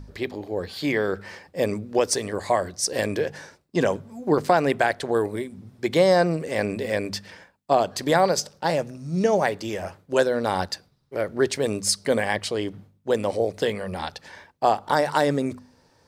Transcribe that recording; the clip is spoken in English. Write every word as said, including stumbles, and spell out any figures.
people who are here and what's in your hearts. And, uh, you know, we're finally back to where we began. And, and uh, to be honest, I have no idea whether or not uh, Richmond's going to actually win the whole thing or not. Uh, I, I am